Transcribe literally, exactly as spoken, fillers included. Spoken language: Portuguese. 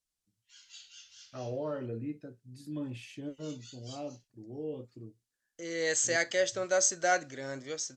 A orla ali tá desmanchando de um lado para o outro. Essa é a questão da cidade grande, viu?